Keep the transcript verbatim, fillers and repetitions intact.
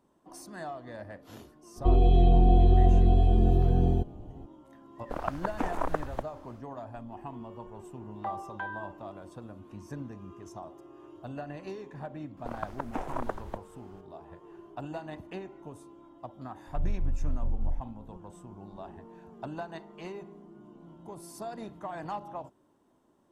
में आ गया है साथ की पेशी और अल्लाह ने अपनी रज़ा को जोड़ा है मोहम्मद रसूलुल्लाह सल्लल्लाहु अलैहि वसल्लम की ज़िंदगी के साथ। अल्लाह ने एक हबीब बनाया, वो मोहम्मद रसूलुल्लाह है। अल्लाह ने एक को अपना हबीब चुना, वो मोहम्मद रसूलुल्लाह है। अल्लाह ने एक को सारी कायनात का